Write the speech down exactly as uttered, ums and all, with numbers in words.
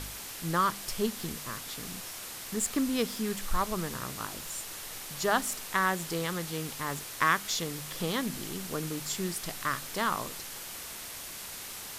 not taking actions. This can be a huge problem in our lives. Just as damaging as action can be when we choose to act out,